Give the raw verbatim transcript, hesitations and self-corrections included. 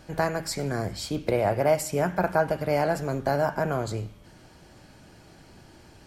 intentant accionar Xipre a Grècia per tal de crear l'esmentada enosi.